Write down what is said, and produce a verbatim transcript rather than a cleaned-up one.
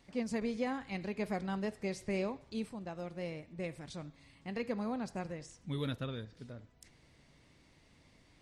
Aquí en Sevilla, Enrique Fernández, que es C E O y fundador de, de Eferson. Enrique, muy buenas tardes. Muy buenas tardes, ¿qué tal?